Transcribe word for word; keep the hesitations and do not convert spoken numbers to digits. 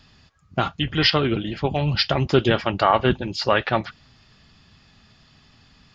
Nach biblischer Überlieferung stammte der von David im Zweikampf